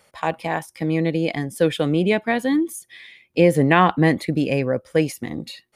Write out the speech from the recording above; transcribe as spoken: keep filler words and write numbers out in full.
podcast community and social media presence is not meant to be a replacement